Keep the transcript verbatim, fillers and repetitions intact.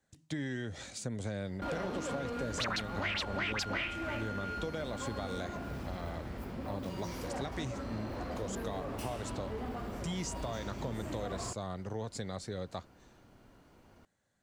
liittyy semmoiseen peruutusvaihteeseen, jonka hän on joutunut lyömään todella syvälle ää, auton lahteesta läpi, koska Haavisto tiistaina kommentoidessaan Ruotsin asioita